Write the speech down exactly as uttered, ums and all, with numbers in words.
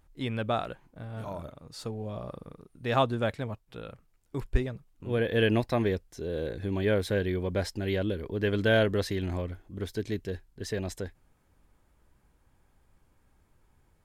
innebär. Ja. Så det hade ju verkligen varit uppiggande. Mm. Och är det, är det något han vet hur man gör, så är det ju att vara bäst när det gäller. Och det är väl där Brasilien har brustit lite det senaste.